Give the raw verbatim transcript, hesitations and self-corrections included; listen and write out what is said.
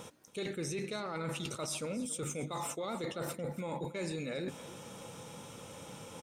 Quelques écarts à l'infiltration se font parfois avec l'affrontement occasionnel.